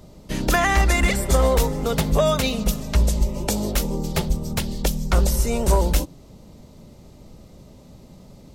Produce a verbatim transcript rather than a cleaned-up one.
Maybe this love not for me. I'm single.